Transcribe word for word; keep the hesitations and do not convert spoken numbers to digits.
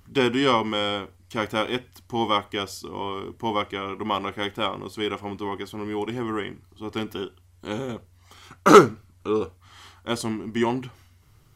det du gör med karaktär ett påverkas och påverkar de andra karaktärerna och så vidare fram och tillbaka som de gjorde i Heavy Rain. Så att det inte äh, äh, är som Beyond.